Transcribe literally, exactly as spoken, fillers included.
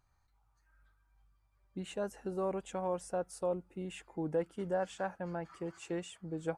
بیش از هزار و چهارصد سال پیش کودکی در شهر مکه چشم به جهان